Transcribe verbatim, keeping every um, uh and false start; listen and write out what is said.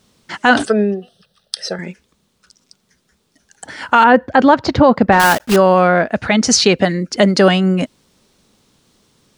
Um, From, sorry. I'd, I'd love to talk about your apprenticeship and, and doing